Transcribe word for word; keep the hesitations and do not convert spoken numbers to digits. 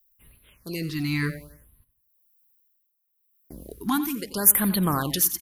an engineer. One thing that does come to mind, just